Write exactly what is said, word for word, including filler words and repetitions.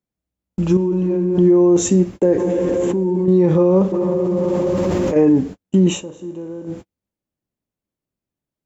Julian Yeo See Teck, Foo Mee Har, and T. Sasitharan.